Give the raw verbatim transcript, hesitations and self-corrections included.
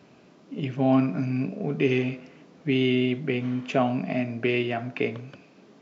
Yvonne Ng Uhde Wee Beng Chong and Baey Yam Keng